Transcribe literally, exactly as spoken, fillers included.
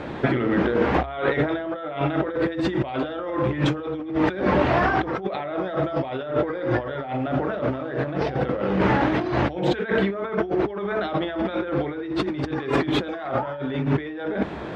Kilometre. আর এখানে আমরা রান্না করে খেয়েছি বাজারও ঢিলছড়া দূরত্বে, তো খুব আরামে আপনার বাজার করে ঘরে রান্না করে আপনারা এখানে খেতে পারেন। হোমস্টেটা কিভাবে বুক করবেন আমি আপনাদের বলে দিচ্ছি, নিচে ডেসক্রিপশনে আপনারা লিঙ্ক পেয়ে যাবেন।